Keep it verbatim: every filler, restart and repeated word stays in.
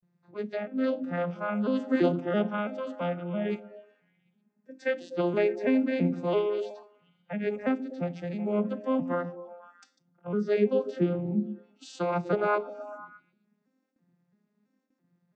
With that real cat handles, real cat handles, by the way. The tips still maintain being closed. I didn't have to touch any more of the bumper. I was able to soften up